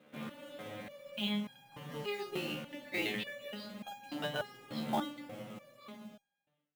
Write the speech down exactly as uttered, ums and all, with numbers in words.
And clearly the creators are just fucking with us at this point.